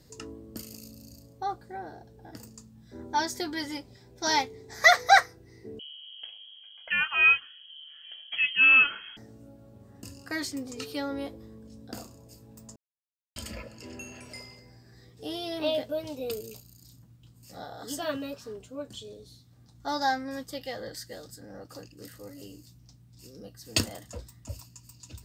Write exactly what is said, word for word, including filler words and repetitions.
Oh crap. I was too busy playing. Carson, did you kill him yet? Oh. And hey, Brendan. Uh, you gotta make some torches. Hold on, I'm gonna take out that skeleton real quick before he makes me mad.